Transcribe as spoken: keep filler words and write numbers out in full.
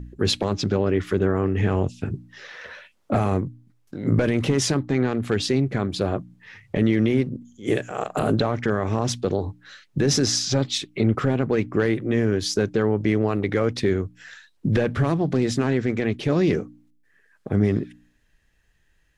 responsibility for their own health. And, um, but in case something unforeseen comes up and you need a doctor or a hospital, this is such incredibly great news that there will be one to go to that probably is not even going to kill you. I mean,